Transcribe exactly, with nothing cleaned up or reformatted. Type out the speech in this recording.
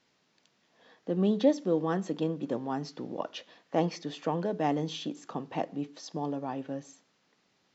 the majors will once again be the ones to watch thanks to stronger balance sheets compared with smaller rivals